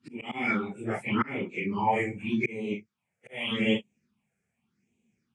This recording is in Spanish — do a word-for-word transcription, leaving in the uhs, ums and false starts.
multinacional que no implique eh,